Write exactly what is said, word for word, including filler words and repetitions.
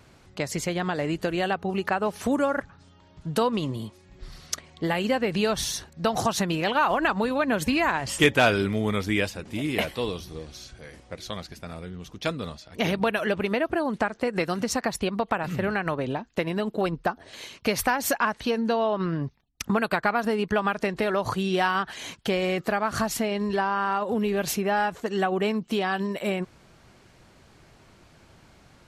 que así se llama la editorial, ha publicado Furor Domini, la ira de Dios. Don José Miguel Gaona, muy buenos días. ¿Qué tal? Muy buenos días a ti y a todos los eh, personas que están ahora mismo escuchándonos. Eh, bueno, lo primero preguntarte de dónde sacas tiempo para hacer una novela, teniendo en cuenta que estás haciendo... Bueno, que acabas de diplomarte en teología, que trabajas en la Universidad Laurentian en...